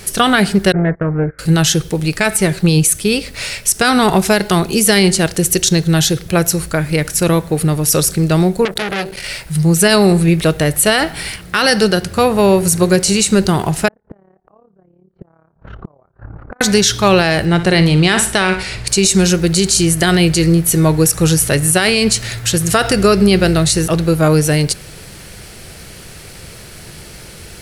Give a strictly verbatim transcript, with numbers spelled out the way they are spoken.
stronach internetowych, w naszych publikacjach miejskich z pełną ofertą i zajęć artystycznych w naszych placówkach, jak co roku w Nowosorskim Domu Kultury, w muzeum, w bibliotece, ale dodatkowo wzbogaciliśmy tą ofertę o zajęcia w szkołach. W każdej szkole na terenie miasta chcieliśmy, żeby dzieci z danej dzielnicy mogły skorzystać z zajęć. Przez dwa tygodnie będą się odbywały zajęcia